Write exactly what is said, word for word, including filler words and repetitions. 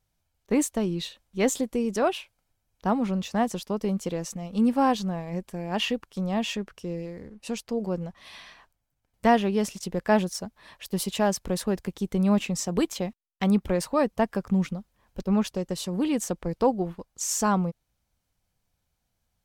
Ты стоишь. Если ты идешь, там уже начинается что-то интересное. И неважно, это ошибки, не ошибки, все что угодно. Даже если тебе кажется, что сейчас происходят какие-то не очень события, они происходят так, как нужно. Потому что это все выльется по итогу в самый